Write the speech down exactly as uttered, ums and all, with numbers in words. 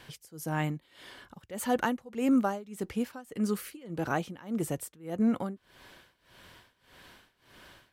zu sein. Auch deshalb ein Problem, weil diese P F A S in so vielen Bereichen eingesetzt werden und